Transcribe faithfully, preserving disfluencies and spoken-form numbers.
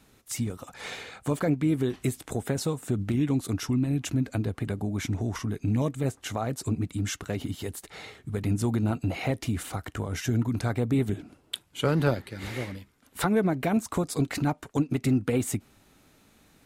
Zierer. Wolfgang Bewel ist Professor für Bildungs- und Schulmanagement an der Pädagogischen Hochschule Nordwestschweiz und mit ihm spreche ich jetzt über den sogenannten Hattie-Faktor. Schönen guten Tag, Herr Bewel. Schönen Tag, Herr Navaroni. Fangen wir mal ganz kurz und knapp und mit den Basics